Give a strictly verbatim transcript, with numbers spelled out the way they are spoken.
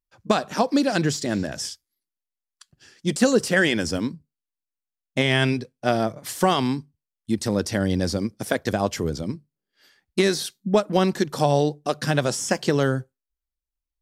But help me to understand this. Utilitarianism and uh, from utilitarianism, effective altruism, is what one could call a kind of a secular